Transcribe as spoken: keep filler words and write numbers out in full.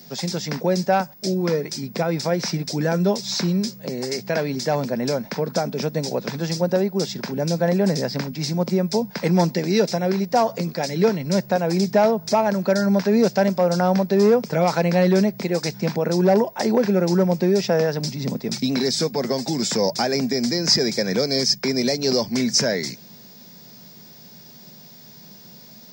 cuatrocientos cincuenta Uber y Cabify circulando sin eh, estar habilitados en Canelones. Por tanto, yo tengo cuatrocientos cincuenta vehículos circulando en Canelones desde hace muchísimo tiempo. En Montevideo están habilitados, en Canelones no están habilitados, pagan un canon en Montevideo, están empadronados en Montevideo, trabajan en Canelones. Creo que es tiempo de regularlo, al igual que lo reguló Montevideo ya desde hace muchísimo tiempo. Ingresó por concurso a la Intendencia de Canelones en el año dos mil seis.